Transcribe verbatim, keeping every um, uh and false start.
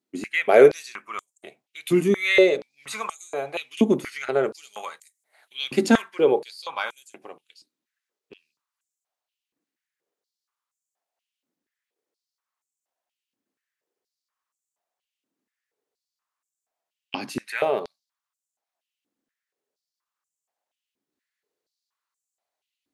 음식에 마요네즈를 뿌려 먹기. 이 둘 중에 음식은 바뀌어도 되는데 무조건 둘 중에 하나는 뿌려 먹어야 돼. 오늘 케찹을 뿌려 먹겠어? 마요네즈를 뿌려 먹겠어? 음. 아 진짜?